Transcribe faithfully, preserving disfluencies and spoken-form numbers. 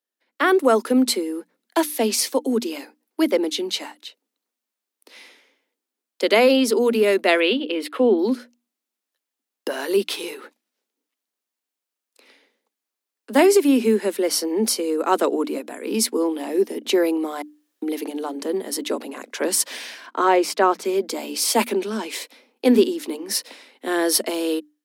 And welcome to A Face for Audio with Imogen Church. Today's audio berry is called Burly Q. Those of you who have listened to other audio berries will know that during my living in London as a jobbing actress, I started a second life in the evenings as a